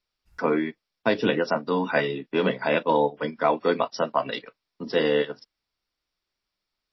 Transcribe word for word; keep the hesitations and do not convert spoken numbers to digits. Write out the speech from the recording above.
佢批出嚟嗰陣都係表明係一個永久居民身份嚟嘅，即係